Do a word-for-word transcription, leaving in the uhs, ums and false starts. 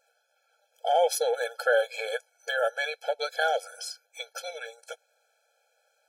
Also in Craighead, there are many public houses, including the